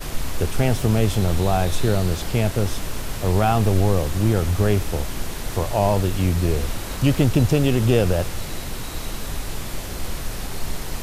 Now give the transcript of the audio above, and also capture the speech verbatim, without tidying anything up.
the transformation of lives here on this campus, around the world. We are grateful for all that you do. You can continue to give at